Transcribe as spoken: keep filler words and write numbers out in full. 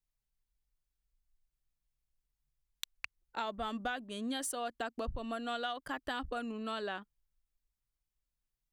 Alban Bagbee nye sewɔtakpeƒemenɔlawo katã ƒe nunɔla.